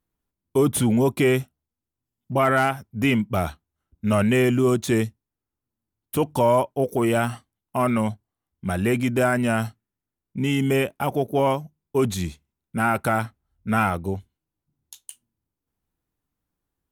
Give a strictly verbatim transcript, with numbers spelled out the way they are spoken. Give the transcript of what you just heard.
Otu nwoke gbara dimkpa nọ n'elu oche, tụkọọ ụkwụ ya ọnụ ma legide anya n'ime akwụkwọ o ji n'aka na-agụ.